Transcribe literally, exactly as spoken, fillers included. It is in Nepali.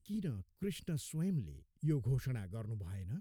किन कृष्ण स्वयंले यो घोषणा गर्नु भएन?